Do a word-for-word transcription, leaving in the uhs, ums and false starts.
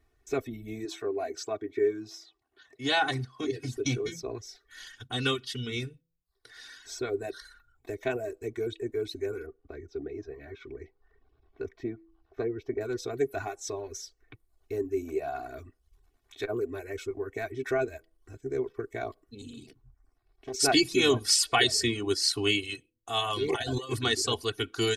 stuff you use for like sloppy joes. Yeah, I know what yeah, you the mean. Chili sauce. I know what you mean. So that that kind of that goes it goes together. Like it's amazing, actually, the two flavors together. So I think the hot sauce and the uh, jelly might actually work out. You should try that. I think they would work out. Yeah. Speaking of spicy with sweet, um, yeah, I love myself like a good